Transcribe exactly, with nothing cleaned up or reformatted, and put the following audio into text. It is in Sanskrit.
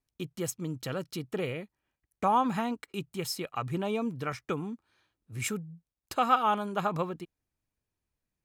इत्यस्मिन् चलच्चित्रे टाम् हैङ्क् इत्यस्य अभिनयं द्रष्टुं विशुद्धः आनन्दः भवति।